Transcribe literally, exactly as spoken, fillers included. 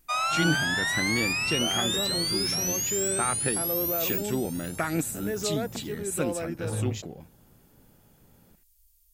均衡的层面、健康的角度来搭配，选出我们当时季节盛产的蔬果。